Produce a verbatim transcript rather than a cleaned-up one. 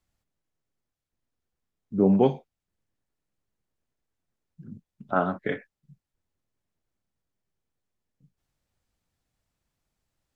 Dumbo. Ah, ok.